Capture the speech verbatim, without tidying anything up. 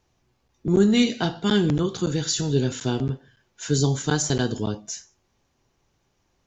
Monet a peint une autre version de la femme, faisant face à la droite.